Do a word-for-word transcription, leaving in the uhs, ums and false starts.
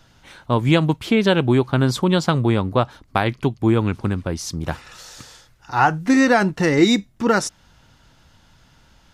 어, 위안부 피해자를 모욕하는 소녀상 모형과 말뚝 모형을 보낸 바 있습니다. 아들한테 A 플러스